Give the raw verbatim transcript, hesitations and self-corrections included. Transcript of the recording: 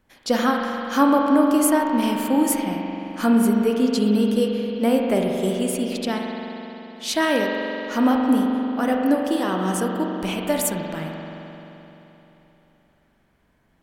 जहाँ हम अपनों के साथ महफूज हैं, हम जिंदगी जीने के नए तरीके ही सीख जाएं। शायद हम अपनी और अपनों की आवाज़ों को बेहतर सुन पाएं।